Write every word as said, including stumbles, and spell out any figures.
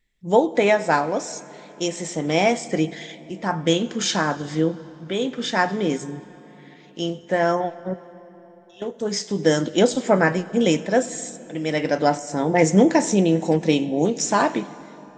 Voltei às aulas esse semestre e tá bem puxado, viu? Bem puxado mesmo. Então, eu estou estudando. Eu sou formada em letras, primeira graduação, mas nunca assim me encontrei muito, sabe?